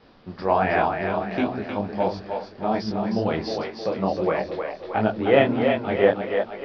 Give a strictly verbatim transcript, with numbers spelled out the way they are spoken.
dry out, keep the compost nice and moist but not wet, and at the end I get